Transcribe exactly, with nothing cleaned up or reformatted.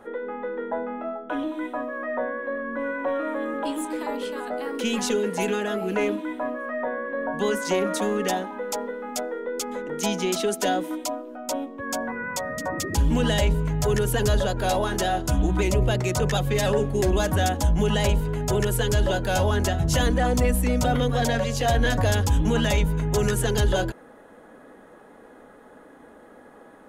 King Sean Zero langu name Boss J Mtuda D J Show Staff Mu life unosanga zvakawanda upenyu pageto pafea huku rwadza mu life unosanga zvakawanda shanda nesimba mangwana zvichanaka mu life unosanga zvaka